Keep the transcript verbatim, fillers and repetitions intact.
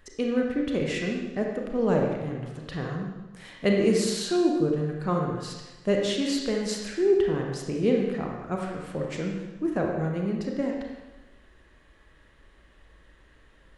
in reputation at the polite end of the town, and is so good an economist that she spends three times the income of her fortune without running into debt.